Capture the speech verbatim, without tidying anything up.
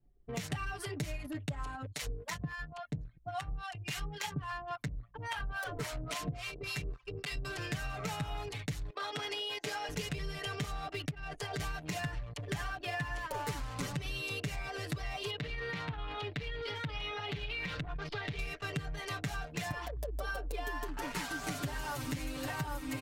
A thousand days without your love, oh, your love. Oh, baby, you can do no wrong. My money is yours, give you a little more because I love ya, love ya. With me, girl, is where you belong. Just stay right here, I promise, my dear, but nothing above ya, above ya. Love me, love me,